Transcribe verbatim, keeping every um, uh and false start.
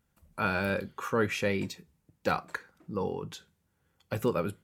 uh, crocheted duck lord. I thought that was